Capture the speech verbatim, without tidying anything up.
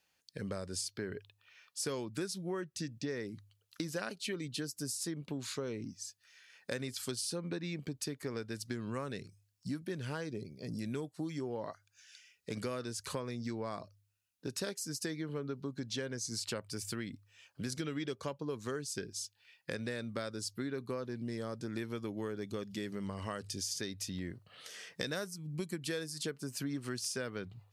and by the Spirit. So this word today is actually just a simple phrase. And it's for somebody in particular that's been running. You've been hiding and you know who you are. And God is calling you out. The text is taken from the book of Genesis chapter three. I'm just going to read a couple of verses. And then by the Spirit of God in me, I'll deliver the word that God gave in my heart to say to you. And that's the book of Genesis chapter three, verse seven.